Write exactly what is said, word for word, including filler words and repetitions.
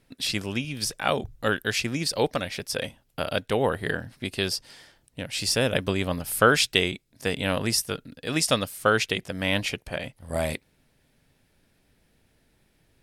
she leaves out, or, or she leaves open, I should say, a, a door here, because, you know, she said, I believe on the first date that, you know, at least the at least on the first date, the man should pay. Right.